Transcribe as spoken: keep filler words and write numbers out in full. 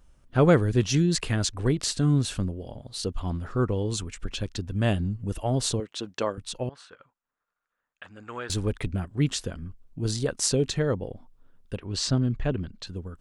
However, the Jews cast great stones from the walls upon the hurdles which protected the men, with all sorts of darts also. And the noise of what could not reach them was yet so terrible that it was some impediment to the work